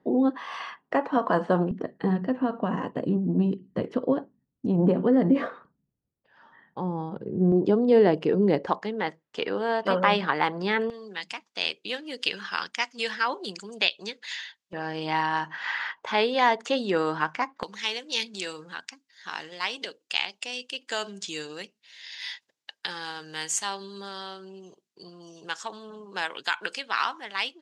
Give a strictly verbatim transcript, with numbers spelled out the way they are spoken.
Cũng, ơ, cắt hoa quả dầm, t à, cắt hoa quả tại vì tại chỗ á, nhìn đẹp ơi là đẹp. Ờ, ừm, giống như là, kiểu, nghệ thuật ấy mà, kiểu, ơ, thấy tay Ờ. họ làm nhanh mà cắt đẹp, giống như, kiểu, họ cắt dưa hấu nhìn cũng đẹp nhá. Rồi, à, thấy, a, trái dừa họ cắt cũng hay lắm nha, dừa họ cắt họ lấy được cả cái cái cơm dừa ấy. Ờ, mà xong, ơ, ừm, mà không mà gọt được cái vỏ mà lấy